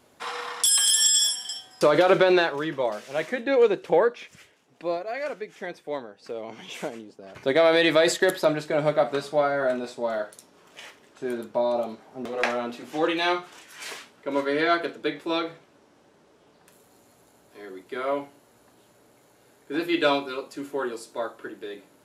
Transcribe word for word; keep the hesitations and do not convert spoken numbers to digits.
So I gotta bend that rebar, and I could do it with a torch, but I got a big transformer, so I'm gonna try and use that. So I got my mini vice grips. I'm just gonna hook up this wire and this wire to the bottom. I'm going around two forty now. Come over here, get the big plug. There we go. Because if you don't, the two forty will spark pretty big.